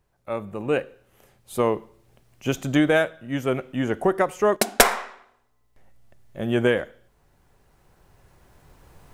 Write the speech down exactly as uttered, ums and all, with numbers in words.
of the lick. So just to do that, use a, use a quick upstroke, and you're there.